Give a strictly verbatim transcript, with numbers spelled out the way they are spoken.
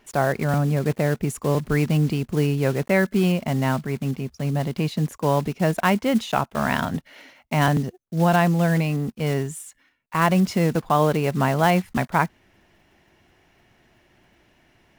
start your own yoga therapy school, Breathing Deeply Yoga Therapy, and now Breathing Deeply Meditation School, because I did shop around. And what I'm learning is adding to the quality of my life, my practice.